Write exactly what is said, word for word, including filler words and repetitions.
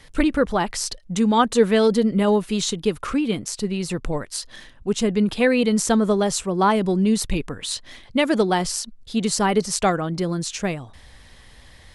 Pretty perplexed, Dumont d'Urville didn't know if he should give credence to these reports, which had been carried in some of the less reliable newspapers. Nevertheless, he decided to start on Dylan's trail.